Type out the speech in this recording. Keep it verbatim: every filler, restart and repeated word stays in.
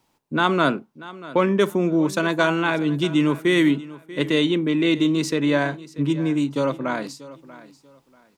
namnal hol ndefu ngu Sénégal naaɓe jiɗi no feewi ete yimɓe leydi Nigeria ginniri jollof rice